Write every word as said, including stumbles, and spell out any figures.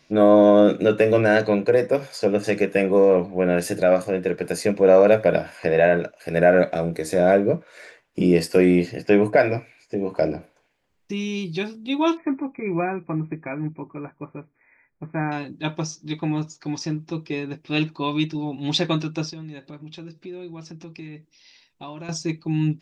No, no tengo nada concreto, solo sé que tengo, bueno, ese trabajo de interpretación por ahora para generar, generar aunque sea algo, y estoy, estoy buscando, estoy buscando. Sí, yo, yo igual siento que igual cuando se calmen un poco las cosas, o sea, ya pues yo como, como siento que después del COVID hubo mucha contratación y después mucho despido, igual siento que ahora se, como-